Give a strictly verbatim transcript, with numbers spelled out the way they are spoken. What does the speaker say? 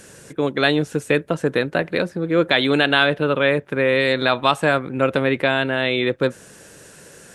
como que el año sesenta setenta creo, si no me equivoco, cayó una nave extraterrestre en las bases norteamericanas y después